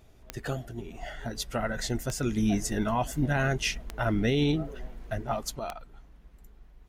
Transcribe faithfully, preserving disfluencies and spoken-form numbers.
The company has production facilities in Offenbach am Main and Augsburg.